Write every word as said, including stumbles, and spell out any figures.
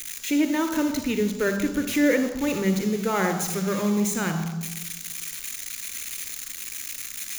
She had now come to Petersburg to procure an appointment in the Guards for her only son.